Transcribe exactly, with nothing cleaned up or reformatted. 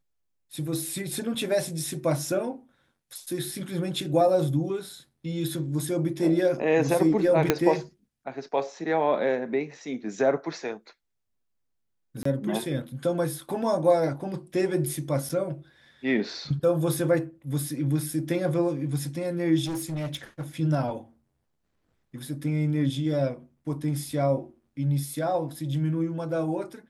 Se você, se não tivesse dissipação, você simplesmente iguala as duas e isso você obteria, É zero você por, iria a obter resposta, a resposta seria ó, é, bem simples, zero por cento, zero por né? cento. Então, mas como agora, como teve a dissipação, Isso. então você vai, você, você tem a, velo- você tem a energia cinética final e você tem a energia potencial inicial, se diminui uma da outra,